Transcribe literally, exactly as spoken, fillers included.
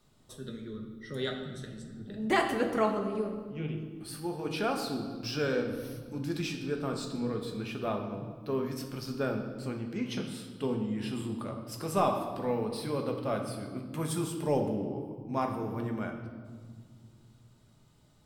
Свідом Юр, що як там залізли люди? Де тебе трогали, Юр? Юрій. Свого часу, вже у дві тисячі дев'ятнадцятому році, нещодавно, то віце-президент Sony Pictures Тоні Шизука сказав про цю адаптацію, про цю спробу Марвел в аніме.